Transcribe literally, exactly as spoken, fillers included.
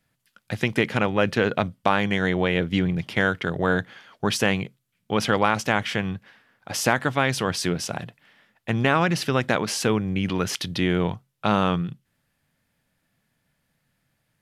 I think that kind of led to a binary way of viewing the character where we're saying, was her last action a sacrifice or a suicide? And now I just feel like that was so needless to do. Um,